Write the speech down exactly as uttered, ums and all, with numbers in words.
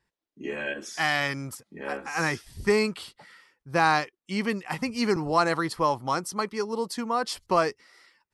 Yes. And, yes. and I think that even, I think even one every twelve months might be a little too much, but